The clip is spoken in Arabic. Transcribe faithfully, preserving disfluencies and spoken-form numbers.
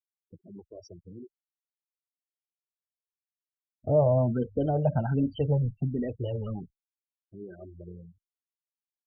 تحب اصلا تعمله؟ اه اه بس انا اقول لك على حاجه، انت شكلك بتحب الاكل قوي قوي. هي افضل يعني.